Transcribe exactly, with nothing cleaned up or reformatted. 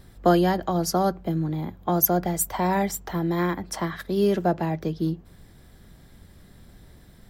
باید آزاد بمونه، آزاد از ترس، طمع، تحقیر و بردگی.